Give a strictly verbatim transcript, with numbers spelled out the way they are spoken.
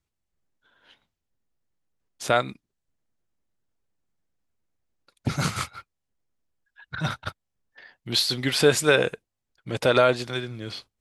Sen Müslüm Gürses'le metal haricinde dinliyorsun.